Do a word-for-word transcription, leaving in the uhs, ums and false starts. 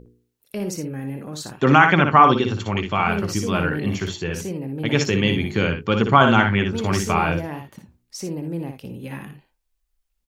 Ensimmäinen osa. They're not going to probably get to twenty-five for people that are interested. I guess they maybe could, but they're probably not going to get to twenty-five. Sinne minäkin jään.